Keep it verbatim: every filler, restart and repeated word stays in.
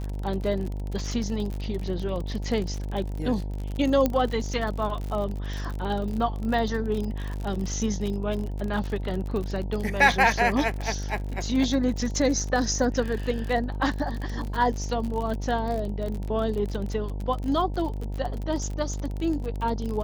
and then the seasoning cubes as well to taste. I yes. You know what they say about um, um not measuring um seasoning when an African cooks. I don't measure, so it's usually to taste that sort of a thing. Then add some water and then boil it until. But not the that, that's that's the thing with adding